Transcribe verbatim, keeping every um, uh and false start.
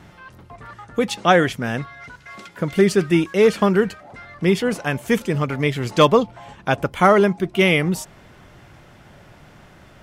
Which Irishman completed the eight hundred metres and fifteen hundred metres double at the Paralympic Games